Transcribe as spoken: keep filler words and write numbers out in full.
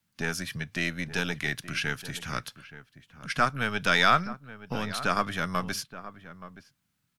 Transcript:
der sich mit Devi Delegate beschäftigt hat. Starten wir mit Diane und da habe ich einmal bis